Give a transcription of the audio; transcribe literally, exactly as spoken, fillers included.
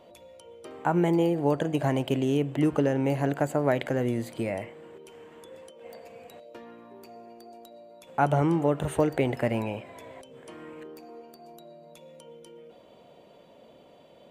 अब मैंने वाटर दिखाने के लिए ब्लू कलर में हल्का सा वाइट कलर यूज़ किया है। अब हम वाटरफॉल पेंट करेंगे।